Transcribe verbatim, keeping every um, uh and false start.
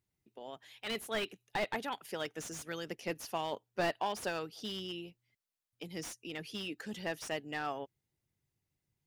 people. And it's like, I, I don't feel like this is really the kid's fault, but also he, in his, you know, he could have said no.